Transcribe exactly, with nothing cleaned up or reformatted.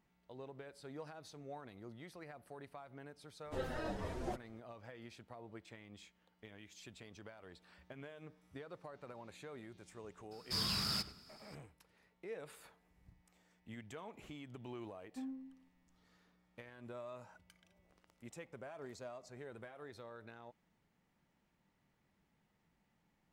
a little bit, so you'll have some warning. You'll usually have forty-five minutes or so warning of, hey, you should probably change, you know, you should change your batteries. And then the other part that I want to show you that's really cool is if you don't heed the blue light and uh, you take the batteries out, so here the batteries are now